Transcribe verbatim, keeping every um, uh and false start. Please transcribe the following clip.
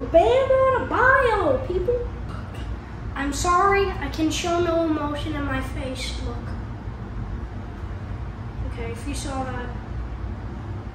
Band on a bio, people. I'm sorry, I can show no emotion in my face. Look. Okay, if you saw that.